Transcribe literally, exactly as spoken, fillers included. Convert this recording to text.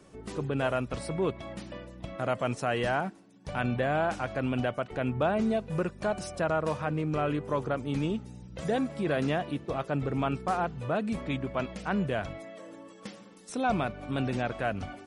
kebenaran tersebut. Harapan saya, Anda akan mendapatkan banyak berkat secara rohani melalui program ini, dan kiranya itu akan bermanfaat bagi kehidupan Anda. Selamat mendengarkan.